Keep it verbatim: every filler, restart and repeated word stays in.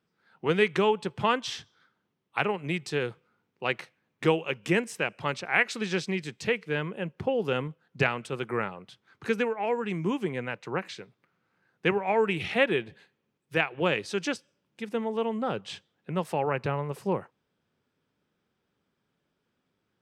When they go to punch, I don't need to like go against that punch. I actually just need to take them and pull them down to the ground because they were already moving in that direction. They were already headed that way. So just give them a little nudge and they'll fall right down on the floor.